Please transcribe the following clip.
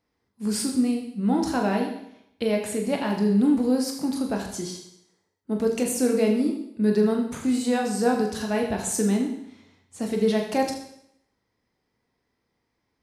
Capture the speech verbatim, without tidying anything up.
Vous soutenez mon travail et accédez à de nombreuses contreparties. Mon podcast Sologamy me demande plusieurs heures de travail par semaine. Ça fait déjà quatre